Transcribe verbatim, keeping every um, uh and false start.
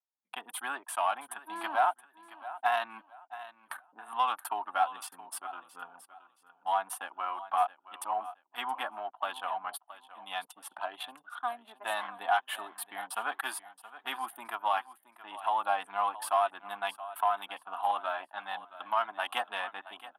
it's really exciting to think about, and and there's a lot of talk about this in sort of the mindset world, but it's all people get more pleasure almost in the anticipation than the actual experience of it, because people think of like these holidays and they're all excited, and then they finally get to the holiday, and then the moment they get there, they're thinking,